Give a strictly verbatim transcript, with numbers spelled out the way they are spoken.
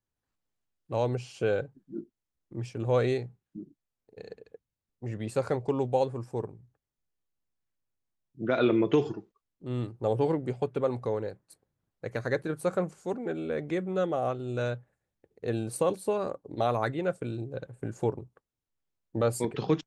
اللي هو مش مش اللي هو ايه، مش بيسخن كله ببعضه في الفرن. لا، لما تخرج. امم لما تخرج بيحط بقى المكونات. لكن الحاجات اللي بتسخن في الفرن، الجبنة مع ال- الصلصة مع العجينة في ال- في الفرن، بس ما كده. بتاخدش